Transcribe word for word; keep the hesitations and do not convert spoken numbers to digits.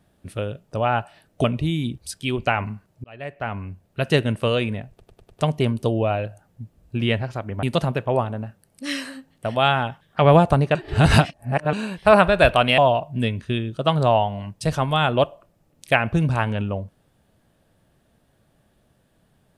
เงินเฟ้อแต่ว่าคนที่สกิลต่ำรายได้ต่ำแล้วเจอเงินเฟ้ออีกเนี่ยต้องเตรียมตัวเรียนทักษะใหม่ๆต้องทำแต่ประวัตินั่นนะแต่ว่าเอาไว้ว่าตอนนี้ก็ ถ้าทำได้แต่ตอนนี้ก็หนึ่งคือก็ต้องลองใช้คำว่าลดการพึ่งพาเงินลง